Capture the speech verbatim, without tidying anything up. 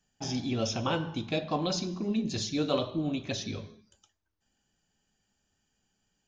i la semàntica com la sincronització de la comunicació.